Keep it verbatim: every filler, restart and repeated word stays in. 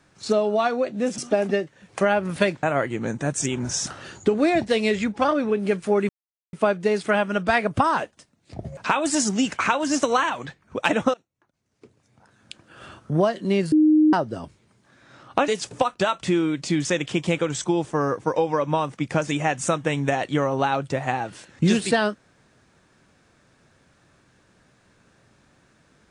So why wouldn't this spend it for having fake? That argument, that seems... The weird thing is you probably wouldn't get forty-five days for having a bag of pot. How is this leak? How is this allowed? I don't... What needs to be allowed, though? It's fucked up to, to say the kid can't go to school for, for over a month because he had something that you're allowed to have. You sound...